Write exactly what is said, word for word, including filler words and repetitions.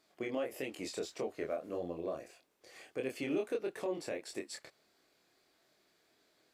we might think he's just talking about normal life. But if you look at the context, it's